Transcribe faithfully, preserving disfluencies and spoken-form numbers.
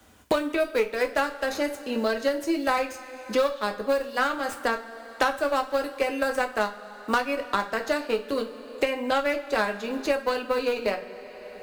पण त्यो पेटयतात तशेंच इमर्जन्सी लायट्स ज्यो हातभर लांब असतात ताचो वापर केल्लो जाता। मागीर आताच्या हेतून ते नवे चार्जिंगचे बल्ब येयल्यात।